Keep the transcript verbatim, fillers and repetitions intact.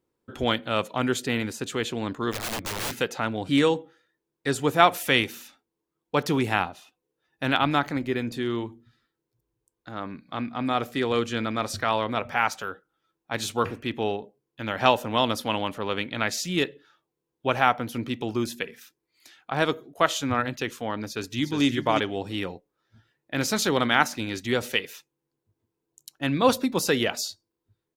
point of understanding the situation will improve, that time will heal, is without faith, what do we have? And I'm not going to get into, um, I'm, I'm not a theologian, I'm not a scholar, I'm not a pastor. I just work with people in their health and wellness one-on-one for a living. And I see it, what happens when people lose faith. I have a question in our intake form that says, do you believe your body will heal? And essentially what I'm asking is, do you have faith? And most people say yes.